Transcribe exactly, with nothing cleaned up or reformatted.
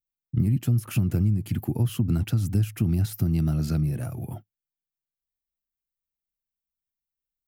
Nie licząc krzątaniny kilku osób, na czas deszczu miasto niemal zamierało.